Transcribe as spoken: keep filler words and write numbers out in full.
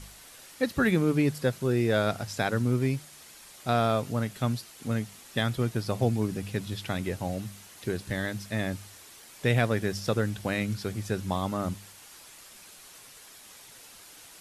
It's a pretty good movie. It's definitely uh, a sadder movie uh, when it comes when it down to it, because the whole movie the kid's just trying to get home to his parents, and they have like this southern twang, so he says "mama."